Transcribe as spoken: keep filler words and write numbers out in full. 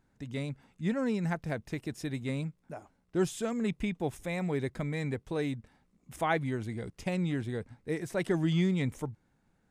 the game. You don't even have to have tickets to the game. No. There's so many people, family, that come in that played five years ago, ten years ago. It's like a reunion for